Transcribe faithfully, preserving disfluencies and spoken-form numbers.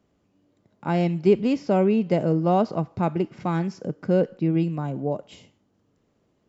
I am deeply sorry that a loss of public funds occurred during my watch